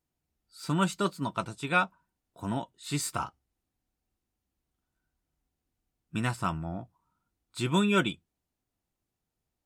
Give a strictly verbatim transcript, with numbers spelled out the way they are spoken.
その一つの形がこのシスター。皆さんも自分より